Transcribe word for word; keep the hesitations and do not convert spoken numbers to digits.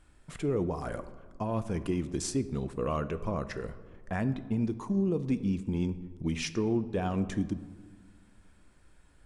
After a while, Arthur gave the signal for our departure, and in the cool of the evening we strolled down to the